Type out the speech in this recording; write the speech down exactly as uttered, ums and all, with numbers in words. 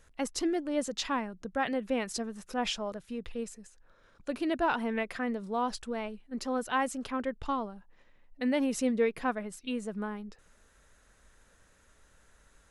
As timidly as a child, the Breton advanced over the threshold a few paces, looking about him in a kind of lost way until his eyes encountered Paula, and then he seemed to recover his ease of mind.